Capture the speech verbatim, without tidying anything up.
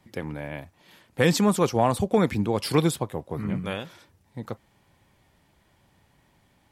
때문에 벤 시몬스가 좋아하는 속공의 빈도가 줄어들 수밖에 없거든요. 음, 네. 그러니까